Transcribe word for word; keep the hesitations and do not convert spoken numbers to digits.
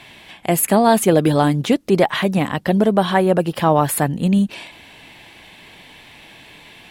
Eskalasi lebih lanjut tidak hanya akan berbahaya bagi kawasan ini,